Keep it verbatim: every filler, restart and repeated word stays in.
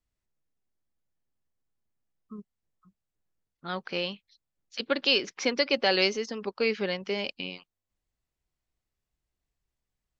Ah, ok. Sí, porque siento que tal vez es un poco diferente en,